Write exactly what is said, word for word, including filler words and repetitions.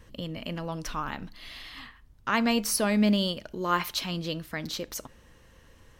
in, in a long time. I made so many life-changing friendships.